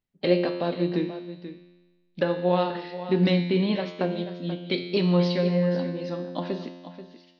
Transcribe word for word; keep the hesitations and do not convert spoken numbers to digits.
Elle est capable de, d'avoir, de maintenir la stabilité émotionnelle à la maison. En fait, c'est